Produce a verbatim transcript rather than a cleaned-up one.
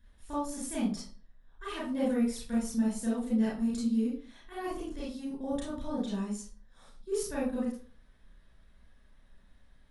False assent. I have never expressed myself in that way to you, and I think that you ought to apologize. You spoke of it